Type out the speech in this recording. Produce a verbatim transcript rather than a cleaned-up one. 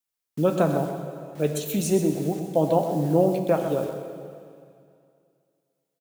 notamment, va diffuser le groupe pendant une longue période.